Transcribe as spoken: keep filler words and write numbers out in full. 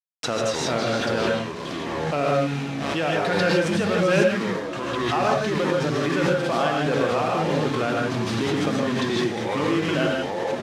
Tatsache. Ähm, ja, ihr könnt euch jetzt sicher beim selben Arbeitgeber des Elisabeth-Verein der Beratung und Begleitung von Pflegefamilien tätig.